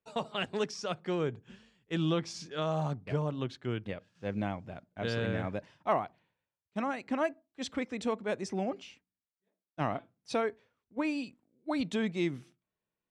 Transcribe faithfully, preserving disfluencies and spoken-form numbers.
Oh, it looks so good. It looks, oh, yep. God, it looks good. Yep, they've nailed that. Absolutely yeah. nailed that. All right. Can I can I just quickly talk about this launch? All right. So we we do give